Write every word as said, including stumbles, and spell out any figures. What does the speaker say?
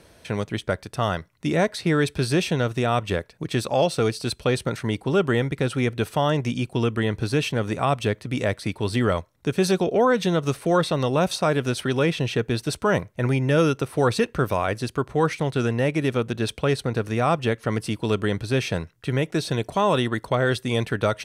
with respect to time. The x here is position of the object, which is also its displacement from equilibrium because we have defined the equilibrium position of the object to be x equals zero. The physical origin of the force on the left side of this relationship is the spring, and we know that the force it provides is proportional to the negative of the displacement of the object from its equilibrium position. To make this an equality requires the introduction